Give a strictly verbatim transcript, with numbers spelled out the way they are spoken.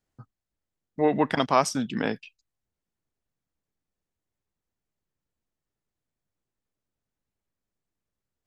What what kind of pasta did you make?